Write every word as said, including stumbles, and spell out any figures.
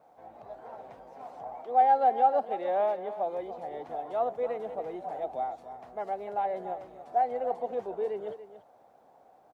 你关键是你要是黑的，你说个一千也行；你要是白的，你说个一千也管，慢慢给你拉下去。但你这个不黑不白的，你。